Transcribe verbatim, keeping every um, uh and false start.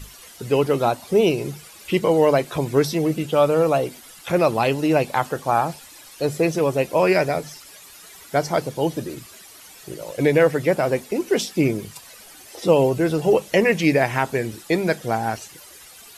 the dojo got clean, people were like conversing with each other, like kind of lively, like after class. And Sensei was like, oh yeah, that's that's how it's supposed to be, you know. And they never forget that. I was like, interesting. So there's a whole energy that happens in the class